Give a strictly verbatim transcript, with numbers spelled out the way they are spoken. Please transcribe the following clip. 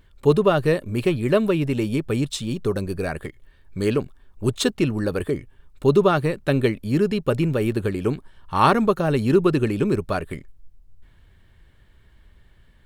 பொதுவாக மிக இளம் வயதிலேயே பயிற்சியை தொடங்குகிறார்கள், மேலும் உச்சத்தில் உள்ளவர்கள் பொதுவாக தங்கள் இறுதி பதின்வயதுகளிலும் ஆரம்பகால இருபதுகளிலும் இருப்பார்கள்.